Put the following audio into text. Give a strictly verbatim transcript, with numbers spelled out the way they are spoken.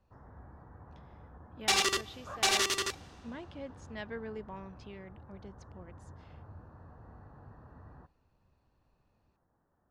Yeah, so she said, my kids never really volunteered or did sports.